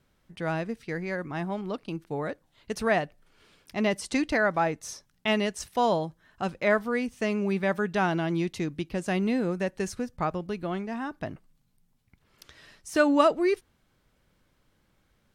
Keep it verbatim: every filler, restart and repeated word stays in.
drive if you're here at my home looking for it. It's red, and it's two terabytes, and it's full of everything we've ever done on YouTube because I knew that this was probably going to happen. So what we've